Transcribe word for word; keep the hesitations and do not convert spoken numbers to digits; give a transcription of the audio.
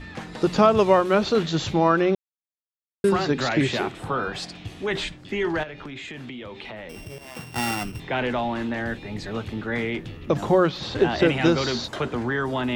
The title of our message this morning is front drive shaft first, which theoretically should be okay. Um, got it all in there. Things are looking great. Of course, it's uh, anyhow, this... go to put the rear one in.